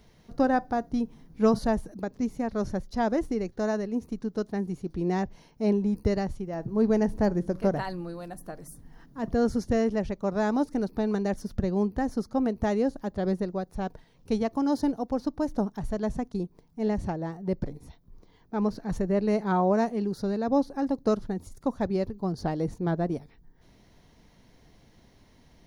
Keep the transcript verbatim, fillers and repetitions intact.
Doctora Patti Rosas, Patricia Rosas Chávez, directora del Instituto Transdisciplinar en Literacidad. Muy buenas tardes, doctora. ¿Qué tal? Muy buenas tardes. A todos ustedes les recordamos que nos pueden mandar sus preguntas, sus comentarios a través del WhatsApp que ya conocen o, por supuesto, hacerlas aquí en la sala de prensa. Vamos a cederle ahora el uso de la voz al doctor Francisco Javier González Madariaga.